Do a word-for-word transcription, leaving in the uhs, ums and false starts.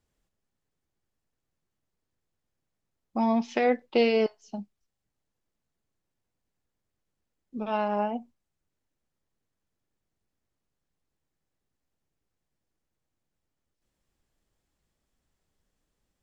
Com certeza. Vai.